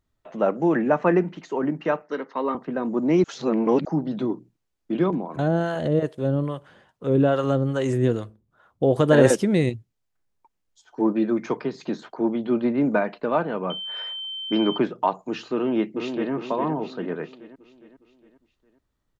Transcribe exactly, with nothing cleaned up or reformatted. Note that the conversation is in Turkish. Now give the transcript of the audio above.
Bu Lafalempix olimpiyatları falan filan bu neydi? No Kubidu. Biliyor musun onu? Ha evet, ben onu öğle aralarında izliyordum. O kadar Evet. eski mi? Scooby-Doo çok eski. Scooby-Doo dediğim belki de var ya bak bin dokuz yüz altmışların yetmişlerin falan olsa gerek.